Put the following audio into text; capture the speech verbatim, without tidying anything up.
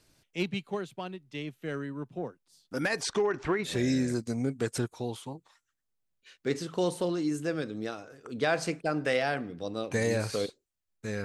A P correspondent Dave Ferry reports. The Mets scored three. Şeyi izledin mi? Better Call Saul. Better Call Saul'u izlemedim ya. Gerçekten değer mi? Bana değer.